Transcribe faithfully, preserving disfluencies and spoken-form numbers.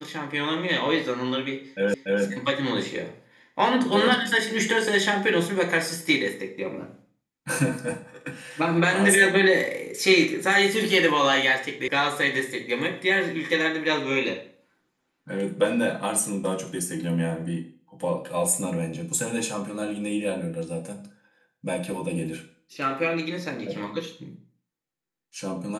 şampiyon olamıyor ya. O yüzden onları bir evet, evet. sempatim oluşuyor. Onu, onlar evet. mesela şimdi üç dört sene şampiyon olsun ve karşı City'yi destekliyorum ben. ben ben de biraz böyle şey sadece Türkiye'de bu olay gerçekleşti. Galatasaray'ı destekliyorum. Hep diğer ülkelerde biraz böyle. Evet ben de Arsenal'ı daha çok destekliyorum yani bir kupa alsınlar bence. Bu sene de Şampiyonlar Ligi'nde iyi ilerliyorlar zaten. Belki o da gelir. Şampiyonlar Ligi'ni sence kim alır? Şampiyonlar